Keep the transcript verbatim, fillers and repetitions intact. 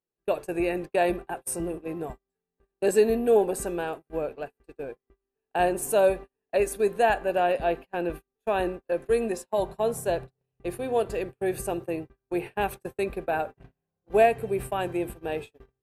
got to the end game? Absolutely not. There's an enormous amount of work left to do. And so it's with that that I, I kind of try and bring this whole concept. If we want to improve something, we have to think about where can we find the information?